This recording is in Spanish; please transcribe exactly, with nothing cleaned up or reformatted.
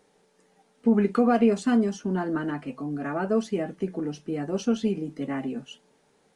Publicó varios años un almanaque con grabados y artículos piadosos y literarios.